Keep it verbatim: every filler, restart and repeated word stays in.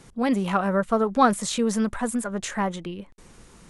Wendy, however, felt at once that she was in the presence of a tragedy.